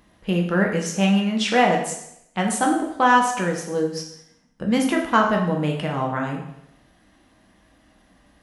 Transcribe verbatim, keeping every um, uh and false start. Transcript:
Paper is hanging in shreds, and some of the plaster is loose, but Mister Poppin will make it all right.